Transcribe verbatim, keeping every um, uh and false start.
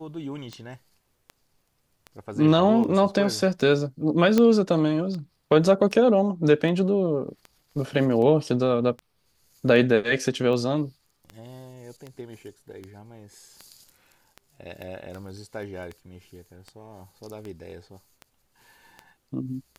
do Unity, né? Pra fazer Não, jogo, não essas tenho coisas. certeza. Mas usa também, usa. Pode usar qualquer aroma. Depende do, do framework, da, da, da ideia que você estiver usando. É, eu tentei mexer com isso daí já, mas é, é, eram meus estagiários que mexiam, cara. Só, só dava ideia, só. Uhum.